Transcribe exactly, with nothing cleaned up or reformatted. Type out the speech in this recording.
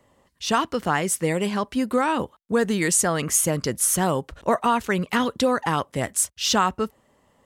Shopify's there to help you grow. Whether you're selling scented soap or offering outdoor outfits, Shopify